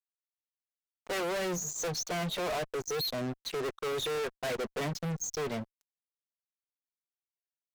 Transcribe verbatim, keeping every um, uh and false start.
There was substantial opposition to the closure by the Brenton students.